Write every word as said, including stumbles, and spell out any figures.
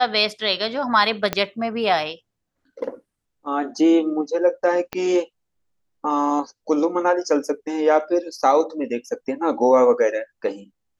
Best रहेगा जो हमारे बजट में भी आए? आ, जी मुझे लगता है कि आ, कुल्लू मनाली चल सकते हैं, या फिर साउथ में देख सकते हैं ना, गोवा वगैरह कहीं।